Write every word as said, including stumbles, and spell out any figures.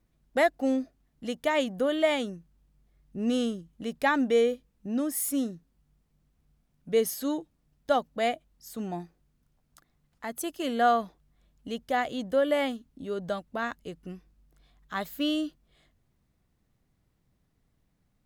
Kpɛ́k'un lika idolɛ́ɛ́ ni likámbe núsí besú tɔ́kpɛ́ sumɔ́. Atíkilɔ́ lika idolɛ́ɛ yodɔ́kpá ekún. Afí